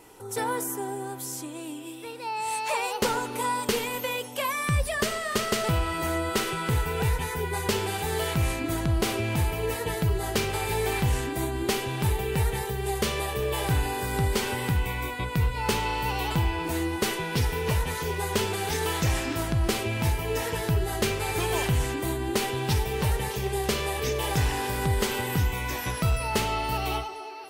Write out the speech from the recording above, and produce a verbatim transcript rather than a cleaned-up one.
어쩔 수 없이 행복하게 빌게요.